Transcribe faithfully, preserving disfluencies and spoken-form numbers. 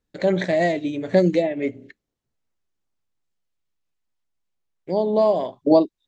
مكان خيالي، مكان جامد. والله والله.